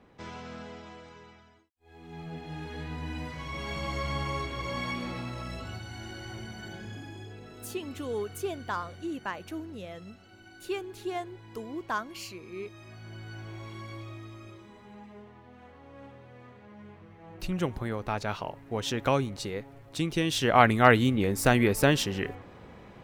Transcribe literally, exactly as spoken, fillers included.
庆祝建党一百周年，天天读党史。听众朋友大家好，我是高颖杰，今天是二零二一年三月三十日。